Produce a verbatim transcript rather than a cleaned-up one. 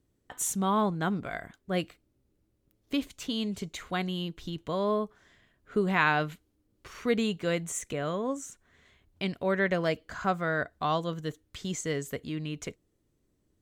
small number, like fifteen to twenty people who have pretty good skills in order to like cover all of the pieces that you need to.